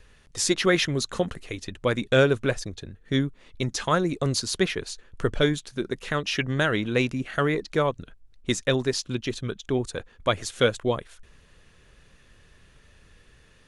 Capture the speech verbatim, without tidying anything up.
The situation was complicated by the Earl of Blessington, who, entirely unsuspicious, proposed that the Count should marry Lady Harriet Gardiner, his eldest legitimate daughter by his first wife.